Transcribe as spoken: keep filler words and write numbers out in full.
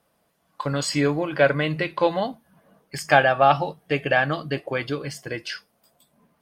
Conocido vulgarmente como: escarabajo de grano de cuello estrecho.